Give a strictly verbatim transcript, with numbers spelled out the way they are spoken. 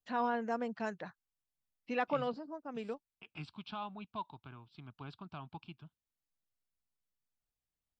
Esa banda me encanta. ¿Sí la Es, conoces, Juan Camilo? he he escuchado muy poco, pero si me puedes contar un poquito.